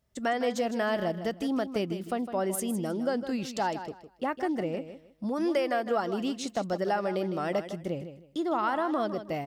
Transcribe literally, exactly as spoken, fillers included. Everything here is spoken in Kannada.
ಮ್ಯಾನೇಜರ್ನ ರದ್ದತಿ ಮತ್ತೆ ರೀಫಂಡ್ ಪಾಲಿಸಿ ನಂಗಂತೂ ಇಷ್ಟ ಆಯ್ತು. ಯಾಕಂದ್ರೆ ಮುಂದೇನಾದ್ರೂ ಅನಿರೀಕ್ಷಿತ ಬದಲಾವಣೆನ್ ಮಾಡಕ್ಕಿದ್ರೆ ಇದು ಆರಾಮ ಆಗತ್ತೆ.